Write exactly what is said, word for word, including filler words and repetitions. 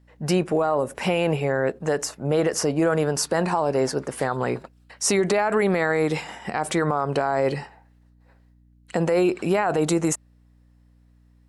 deep well of pain here that's made it so you don't even spend holidays with the family. So your dad remarried after your mom died. And they, yeah, they do these